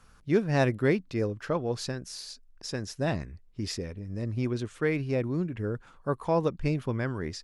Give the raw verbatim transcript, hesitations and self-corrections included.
"You've had a great deal of trouble since since then," he said, and then he was afraid he had wounded her or called up painful memories.